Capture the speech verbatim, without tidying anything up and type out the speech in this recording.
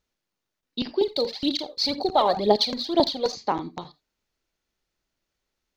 Il quinto ufficio si occupava della censura sulla stampa.